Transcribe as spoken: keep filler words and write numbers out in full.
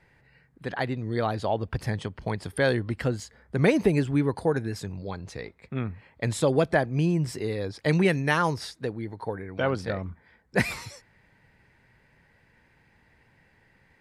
that I didn't realize all the potential points of failure, because the main thing is we recorded this in one take. Mm. And so what that means is, and we announced that we recorded in that one take. That was dumb.